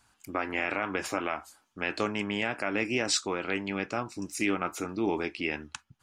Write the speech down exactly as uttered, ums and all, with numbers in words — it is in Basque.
Baina erran bezala, metonimiak alegiazko erreinuetan funtzionatzen du hobekien.